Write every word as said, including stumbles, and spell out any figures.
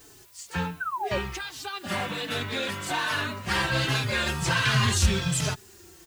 Stop, because I'm having a good time, having a good time. You shouldn't stop.